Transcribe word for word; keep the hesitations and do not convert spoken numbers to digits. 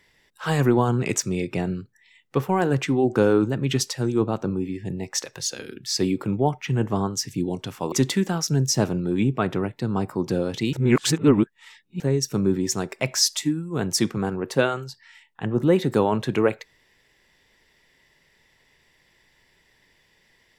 Hi everyone, it's me again. Before I let you all go, let me just tell you about the movie for next episode, so you can watch in advance if you want to follow. It's a two thousand seven movie by director Michael Dougherty. He plays for movies like X two and Superman Returns, and would later go on to direct